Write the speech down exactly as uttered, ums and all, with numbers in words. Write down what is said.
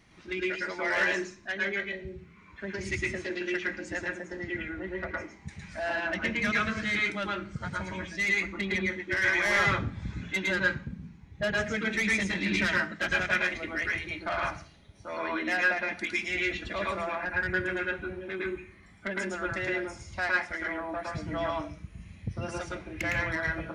liters of water, and, and you're getting twenty-six centiliters, twenty-seven centiliters lid price. Uh, I think the other mistake, well, it's not so much a mistake, but thing you have to be very aware of is that that's twenty-three centiliter, but that's actually what breaking cost. So you add back depreciation, but you also have to remember that the principal payments tax are your own personal drawn. So that's something to be very aware of.